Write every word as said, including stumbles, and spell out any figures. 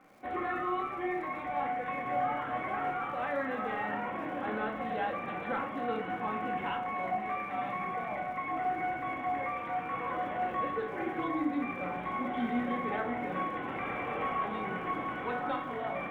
Siren again. I'm not the yet Dracula's haunted castle. This is pretty cool music, spooky music and everything. I mean, what's not to love?